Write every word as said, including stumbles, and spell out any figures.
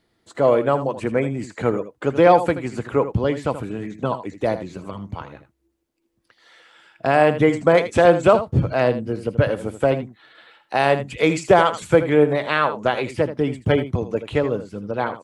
What's going on? What do you mean he's corrupt? Because they all think he's the corrupt police officer. He's not. He's dead. He's a vampire. And his mate turns up, and there's a bit of a thing. And he starts figuring it out that he said these people, the killers, and they're out